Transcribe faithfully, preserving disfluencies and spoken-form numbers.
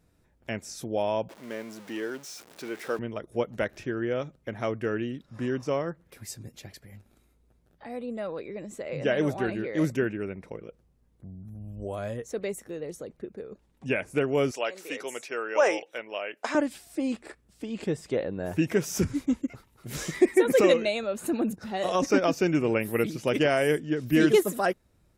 and swab men's beards to determine like what bacteria and how dirty beards are. Can we submit Jack's beard? I already know what you're gonna say. Yeah, it was dirtier. It. it was dirtier than toilet. What? So basically, there's like poo poo. Yes, there was like and fecal beards. material Wait, and like. How did fec fecus get in there? Fecus. Sounds like so, the name of someone's pet. I'll send I'll send you the link, but it's just like yeah, yeah beards. Fecus,